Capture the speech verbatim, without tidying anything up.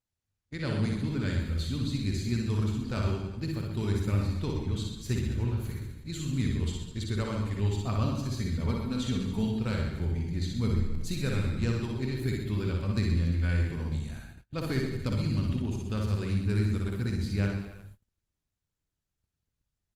El aumento de la inflación sigue siendo resultado de factores transitorios, señaló la Fed, y sus miembros esperaban que los avances en la vacunación contra el COVID diecinueve sigan aliviando el efecto de la pandemia en la economía. La Fed también mantuvo su tasa de interés de referencia